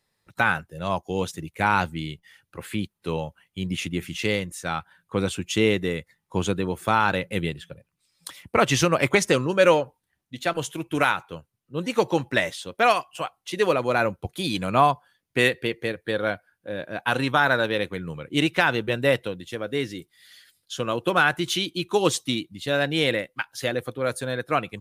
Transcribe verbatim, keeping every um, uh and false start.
importante, no? Costi, ricavi, profitto, indici di efficienza, cosa succede, cosa devo fare e via discorrendo. Però ci sono, e questo è un numero, diciamo, strutturato, non dico complesso, però insomma, ci devo lavorare un pochino, no? Per, per, per, per eh, arrivare ad avere quel numero. I ricavi, abbiamo detto, diceva Desi, sono automatici, i costi, diceva Daniele, ma se alle fatturazioni elettroniche